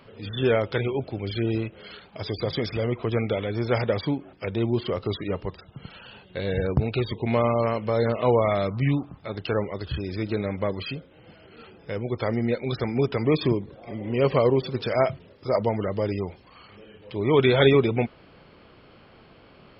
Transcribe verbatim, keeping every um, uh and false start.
jiya karfe uku mu je association islamic wajen da alhaji za hada su a daibo su a kai su airport. Mun kai su kuma bayan awa biyu aka kira mu aka ce zai nan babu shi. Muka tambaye su me ya faru, suka ce a za a ba mu labari yau. To yau dai har yau dai